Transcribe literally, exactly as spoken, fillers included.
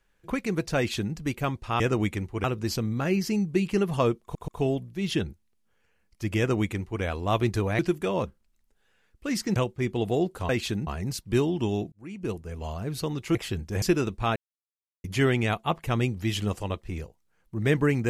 quick invitation to become part. Together we can put out of this amazing beacon of hope called Vision. Together we can put our love into act of God. Please can help people of all kinds build or rebuild their lives on the truth to consider the part during our upcoming Vision-a-thon appeal, remembering that